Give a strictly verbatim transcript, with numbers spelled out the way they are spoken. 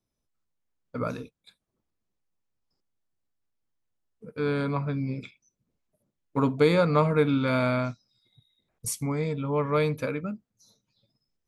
عيب عليك. آه نهر النيل. أوروبية. نهر ال اسمه إيه اللي هو الراين تقريبا.